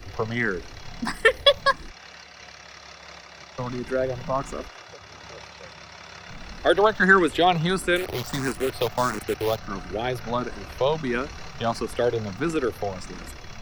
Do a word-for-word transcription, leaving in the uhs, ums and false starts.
premiered. Don't need to drag on the box up. Our director here was John Huston. We've seen his work so far as the director of Wise Blood and Phobia. He also starred in The Visitor for us last